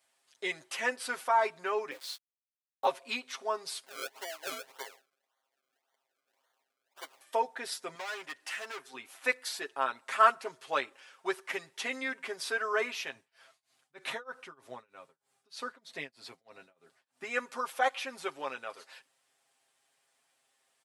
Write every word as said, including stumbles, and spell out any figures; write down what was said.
intensified notice of each one's focus the mind attentively, fix it on, contemplate with continued consideration the character of one another, the circumstances of one another, the imperfections of one another.